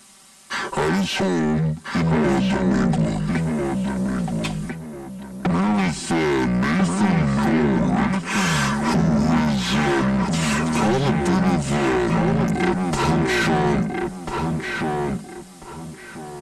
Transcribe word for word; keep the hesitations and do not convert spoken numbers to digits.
I was home in Northern England, in Northern England. Really sad Nathan York, who is um, kind of bit of a, a penchant, a penchant.